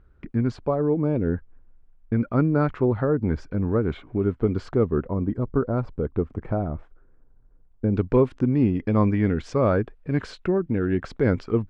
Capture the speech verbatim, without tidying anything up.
in a spiral manner, an unnatural hardness and reddish would have been discovered on the upper aspect of the calf, and above the knee and on the inner side, an extraordinary expanse of